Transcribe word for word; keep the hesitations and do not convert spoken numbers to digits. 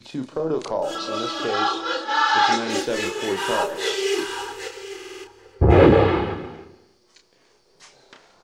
two protocols. In this case, it's a ninety-seven Ford Taurus.